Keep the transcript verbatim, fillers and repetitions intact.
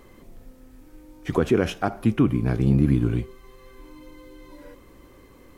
și cu aceleași aptitudini ale individului.